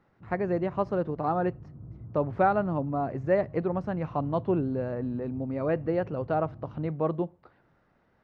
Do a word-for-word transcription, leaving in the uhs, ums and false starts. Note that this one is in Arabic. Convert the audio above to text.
حاجه زي دي حصلت واتعملت. طب وفعلا هم ازاي قدروا مثلا يحنطوا المومياوات ديت؟ لو تعرف التحنيط برضو